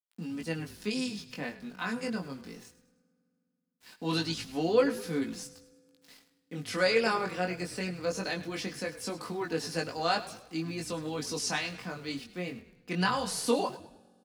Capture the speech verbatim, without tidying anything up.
und mit deinen Fähigkeiten angenommen bist, wo du dich wohlfühlst. Im Trailer haben wir gerade gesehen, was hat ein Bursche gesagt, so cool, das ist ein Ort, irgendwie so, wo ich so sein kann, wie ich bin. Genau so